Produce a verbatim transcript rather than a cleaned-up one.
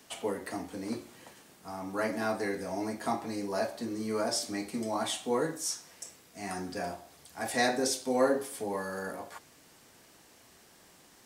washboard company. Um, right now they're the only company left in the U S making washboards, and uh, I've had this board for a